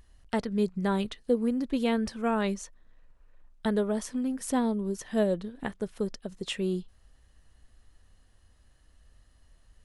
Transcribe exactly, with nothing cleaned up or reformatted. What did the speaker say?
At midnight the wind began to rise, and a rustling sound was heard at the foot of the tree.